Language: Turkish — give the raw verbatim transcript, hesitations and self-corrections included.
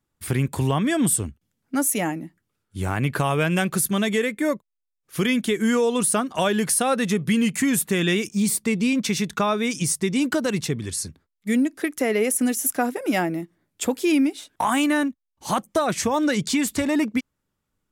Frink kullanmıyor musun? Nasıl yani? Yani kahvenden kısmına gerek yok. Frink'e üye olursan aylık sadece bin iki yüz T L'ye istediğin çeşit kahveyi istediğin kadar içebilirsin. Günlük kırk T L'ye sınırsız kahve mi yani? Çok iyiymiş. Aynen. Hatta şu anda iki yüz T L'lik bir...